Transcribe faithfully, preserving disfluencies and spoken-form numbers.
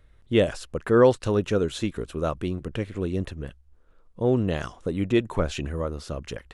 Yes, but girls tell each other secrets without being particularly intimate. Own now that you did question her on the subject.